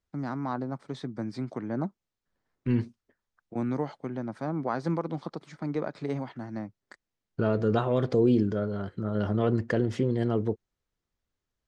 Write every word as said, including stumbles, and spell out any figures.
يا عم علينا فلوس البنزين كلنا، مم. ونروح كلنا فاهم، وعايزين برضو نخطط نشوف هنجيب اكل ايه واحنا هناك. لا ده ده حوار طويل، ده, ده احنا هنقعد نتكلم فيه من هنا لبكرة.